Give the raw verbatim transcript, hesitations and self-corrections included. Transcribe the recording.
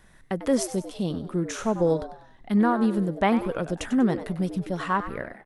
At this the king grew troubled, and not even the banquet or the tournament could make him feel happier.